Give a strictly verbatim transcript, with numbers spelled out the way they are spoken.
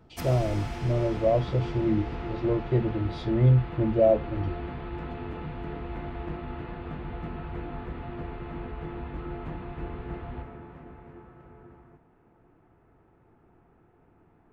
shrine, known as Rasa Sharif, is located in Sireen, Punjab, India.